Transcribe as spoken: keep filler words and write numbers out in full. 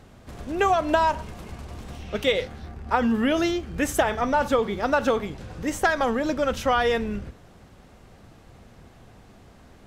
No, I'm not. Okay, I'm really, this time, I'm not joking. I'm not joking. This time, I'm really gonna try and...